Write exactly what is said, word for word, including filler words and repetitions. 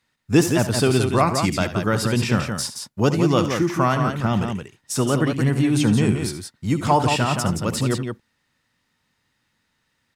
This episode is brought to you by Progressive Insurance. Whether you love true crime or comedy, celebrity interviews or news, you call the shots on what's in your